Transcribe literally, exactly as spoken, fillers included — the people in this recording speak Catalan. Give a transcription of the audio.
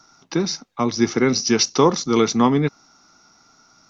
als diferents gestors de les nòmines.